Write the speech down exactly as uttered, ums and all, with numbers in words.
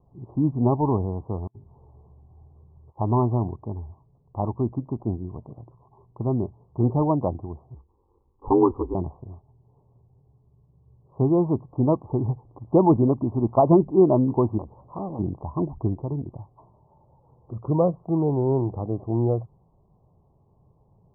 희진압으로 해서 사망한 사람 없잖아요. 바로 그게 직접적인 이유가 돼가지고. 그 다음에 경찰관도 안 죽었어요. 총을 쏘지 않았어요. 세계에서 진압, 데모 진압 기술이 가장 뛰어난 곳이 하나입니다. 한국 경찰입니다. 그 말씀에는 다들 동의하시